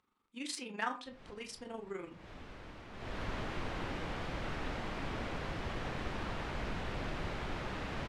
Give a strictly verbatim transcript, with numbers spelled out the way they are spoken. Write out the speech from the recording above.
You see Mounted Policeman O'Roon.